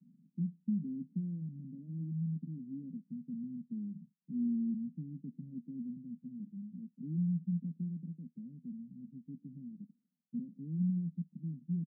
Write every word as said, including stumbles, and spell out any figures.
Sí, sí, de hecho me andaba leyendo una trilogía recientemente y no sé si tú tienes autor Brandon Sanderson. Escribe bastante hacer otra cosa, ¿eh? Que no, no sé si tú sabes. Pero es una de esas trilogías